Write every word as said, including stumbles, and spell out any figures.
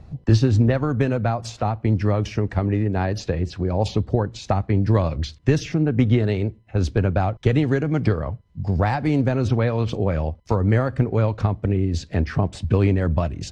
This has never been about stopping drugs from coming to the United States. We all support stopping drugs. This, from the beginning, has been about getting rid of Maduro, grabbing Venezuela's oil for American oil companies and Trump's billionaire buddies.